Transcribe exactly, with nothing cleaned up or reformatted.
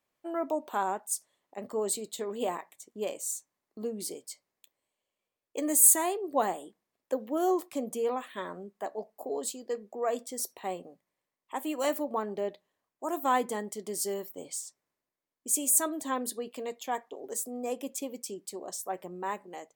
vulnerable parts and cause you to react. Yes, lose it. In the same way, the world can deal a hand that will cause you the greatest pain. Have you ever wondered, what have I done to deserve this? You see, sometimes we can attract all this negativity to us like a magnet,